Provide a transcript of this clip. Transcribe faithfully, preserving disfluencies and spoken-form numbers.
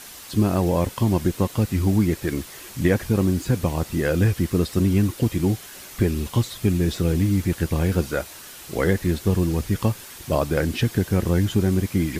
أسماء وأرقام بطاقات هوية لأكثر من سبعة آلاف فلسطيني قتلوا في القصف الإسرائيلي في قطاع غزة. ويأتي إصدار الوثيقة بعد أن شكك الرئيس الأمريكي